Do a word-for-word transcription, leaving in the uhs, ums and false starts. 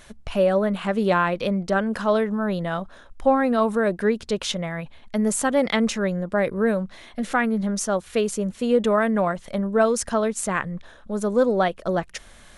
pale and heavy-eyed in dun-colored merino, poring over a Greek dictionary, and the sudden entering the bright room and finding himself facing Theodora North in rose-colored satin was a little like electric.